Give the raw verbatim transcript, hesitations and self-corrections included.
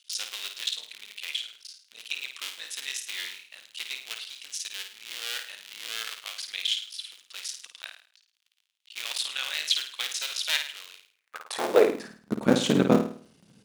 several additional communications, making improvements in his theory and giving what he considered nearer and nearer approximations for the place of the planet. He also now answered quite satisfactorily, but too late, the question about